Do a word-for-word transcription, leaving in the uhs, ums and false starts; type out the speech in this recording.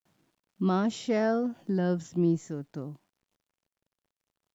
Machelle loves Mee Soto.